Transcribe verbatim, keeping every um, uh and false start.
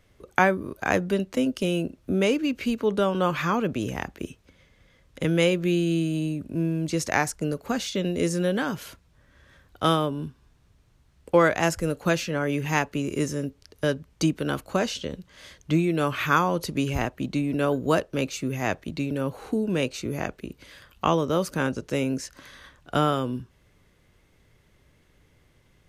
I, I've been thinking maybe people don't know how to be happy. And maybe mm, just asking the question isn't enough. Um, or asking the question, are you happy, isn't a deep enough question. Do you know how to be happy? Do you know what makes you happy? Do you know who makes you happy? All of those kinds of things. Um,